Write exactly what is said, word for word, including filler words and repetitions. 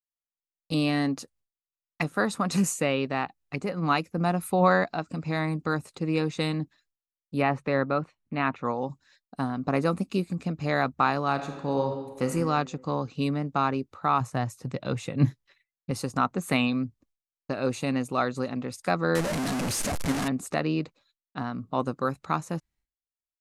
And I first want to say that I didn't like the metaphor of comparing birth to the ocean. Yes, they're both natural, um, but I don't think you can compare a biological, physiological, human body process to the ocean. It's just not the same. The ocean is largely undiscovered and unstudied, um, while the birth process